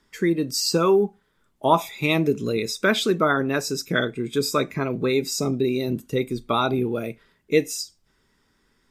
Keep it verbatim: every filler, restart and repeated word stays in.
treated so offhandedly, especially by our Nessus characters, just like kind of wave somebody in to take his body away. It's